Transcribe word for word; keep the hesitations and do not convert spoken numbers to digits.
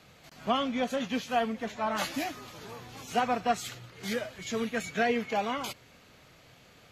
Bang yos dis drive unkes karan ki zabardast sh unkes drive chalan